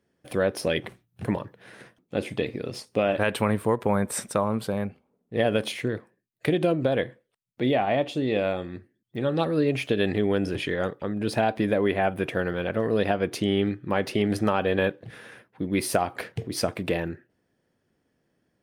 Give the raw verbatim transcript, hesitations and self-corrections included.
threats. Like, come on. That's ridiculous. But had twenty-four points. That's all I'm saying. Yeah, that's true. Could have done better. But yeah, I actually, um, you know, I'm not really interested in who wins this year. I'm, I'm just happy that we have the tournament. I don't really have a team. My team's not in it. We, we suck. We suck again.